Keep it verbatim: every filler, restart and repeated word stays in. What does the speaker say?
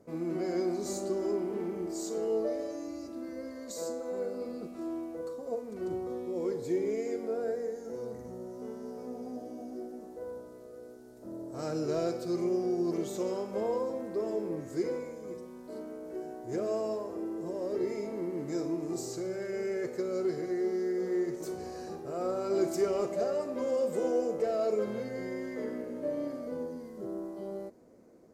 En stund så är du snäll, kom och ge mig ro. Alla tror som om de vet, jag har ingen säkerhet. Allt jag kan och vågar nu